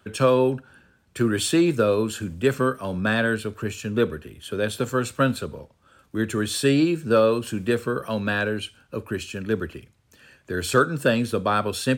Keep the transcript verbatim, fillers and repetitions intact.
We're told to receive those who differ on matters of Christian liberty. So that's the first principle. We're to receive those who differ on matters of Christian liberty. There are certain things the Bible simply